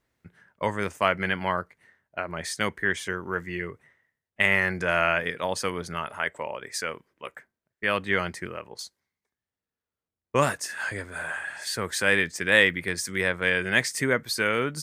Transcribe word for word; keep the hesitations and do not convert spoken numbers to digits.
over the five minute mark, uh, my Snowpiercer review, and uh, it also was not high quality. So look, I failed you on two levels. But I am uh, so excited today because we have uh, the next two episodes